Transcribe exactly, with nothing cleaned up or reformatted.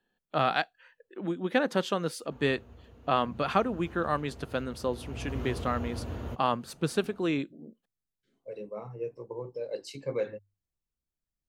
Uh, I, we we kind of touched on this a bit, um, but how do weaker armies defend themselves from shooting-based armies? Um, specifically. अरे वाह, ये तो बहुत अच्छी खबर है.